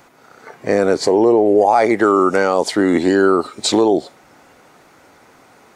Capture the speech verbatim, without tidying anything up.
and it's a little wider now through here. It's a little